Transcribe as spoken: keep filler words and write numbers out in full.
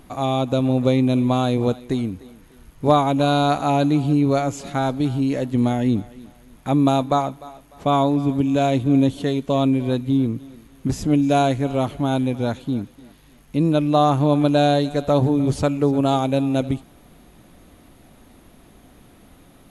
آدم بين الماء والطين وعلى آله وأصحابه أجمعين أما بعد فأعوذ بالله من الشيطان الرجيم بسم الله الرحمن الرحيم إن الله وملائكته يصلون على النبي